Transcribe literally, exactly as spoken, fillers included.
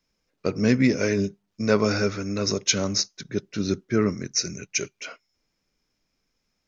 But maybe I'll never have another chance to get to the pyramids in Egypt.